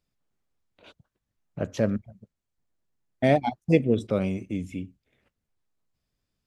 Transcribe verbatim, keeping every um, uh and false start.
अच्छा, मैं मैं आपसे पूछता हूँ इजी।